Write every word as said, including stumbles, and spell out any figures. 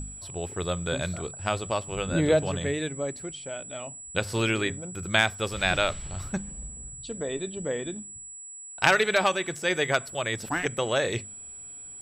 possible for them to end with? How's it possible for them to end with twenty? You got debated by Twitch chat now. That's literally the, the math doesn't add up. Debated, debated. I don't even know how they could say they got twenty. It's a freaking delay.